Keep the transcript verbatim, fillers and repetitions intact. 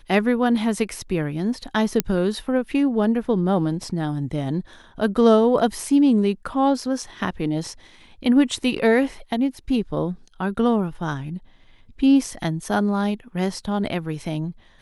Everyone has experienced, I suppose, for a few wonderful moments now and then, a glow of seemingly causeless happiness in which the earth and its people are glorified. Peace and sunlight rest on everything.